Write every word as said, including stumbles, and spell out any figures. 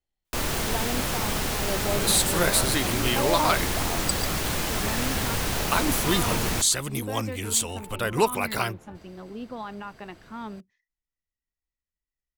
The stress is eating me alive. I'm three hundred seventy-one years old, but I look like I'm... something illegal. I'm not gonna come.